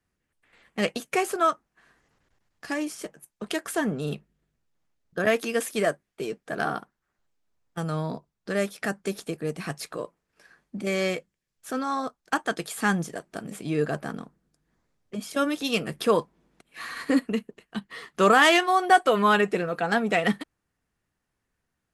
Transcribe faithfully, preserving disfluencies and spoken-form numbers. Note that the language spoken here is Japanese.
なんか一回その会社、お客さんにどら焼きが好きだって言ったら、あの、どら焼き買ってきてくれてはちこ。で、その、会った時さんじだったんですよ、夕方の。で、賞味期限が今日。で、ドラえもんだと思われてるのかなみたいな。